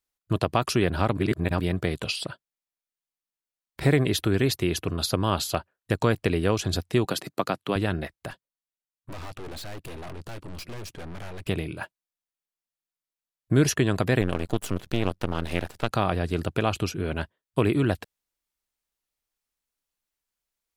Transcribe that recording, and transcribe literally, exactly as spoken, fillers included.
mutta paksujen harmilignavien peitossa. Perrin istui ristiistunnassa maassa ja koetteli jousensa tiukasti pakattua jännettä. Vahatuilla säikeillä oli taipumus löystyä märällä kelillä. Myrsky, jonka Berin oli kutsunut piilottamaan heidät taka-ajajilta pelastusyönä, oli yllättävän